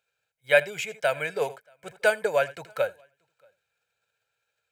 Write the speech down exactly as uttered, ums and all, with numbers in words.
या दिवशी तामिळ लोक पुत्तांड वालतुक्कल